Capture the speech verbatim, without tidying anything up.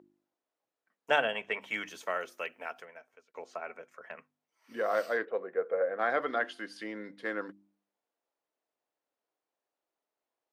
Not anything huge as far as like not doing that physical side of it for him. Yeah, I, I totally get that. And I haven't actually seen Tanner